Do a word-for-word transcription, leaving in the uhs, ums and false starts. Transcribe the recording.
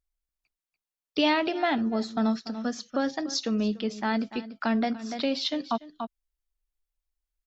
Tiedemann was one of the first persons to make a scientific condensation of matter.